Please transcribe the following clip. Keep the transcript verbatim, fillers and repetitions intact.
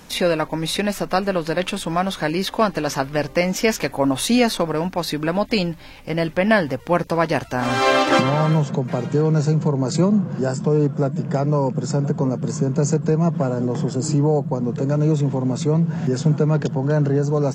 de la Comisión Estatal de los Derechos Humanos Jalisco ante las advertencias que conocía sobre un posible motín en el penal de Puerto Vallarta. No nos compartieron esa información. Ya estoy platicando presente con la presidenta de ese tema para en lo sucesivo, cuando tengan ellos información y es un tema que ponga en riesgo las